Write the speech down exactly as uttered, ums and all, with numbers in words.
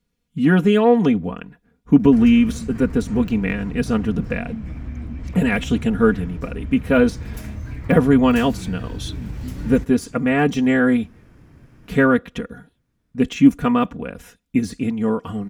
You're the only one who believes that this boogeyman is under the bed and actually can hurt anybody, because everyone else knows that this imaginary character that you've come up with is in your own